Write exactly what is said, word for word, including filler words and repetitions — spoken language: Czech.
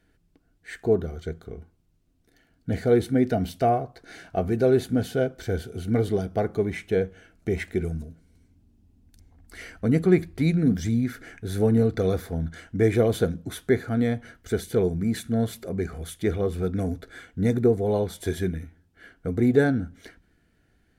Škoda, řekl. Nechali jsme ji tam stát a vydali jsme se přes zmrzlé parkoviště pěšky domů. O několik týdnů dřív zvonil telefon. Běžel jsem uspěchaně přes celou místnost, abych ho stihla zvednout. Někdo volal z ciziny. Dobrý den,